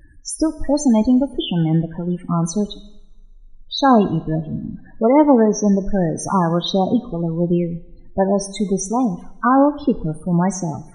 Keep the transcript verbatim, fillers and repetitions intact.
Still personating the fisherman, the Caliph answered, Shaykh Ibrahim, whatever is in the purse I will share equally with you, but as to the slave, I will keep her for myself.